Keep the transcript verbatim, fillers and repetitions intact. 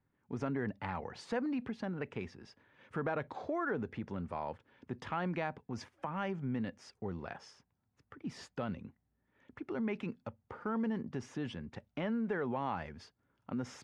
was under an hour, seventy percent of the cases. For about a quarter of the people involved, the time gap was five minutes or less. It's pretty stunning. People are making a permanent decision to end their lives on the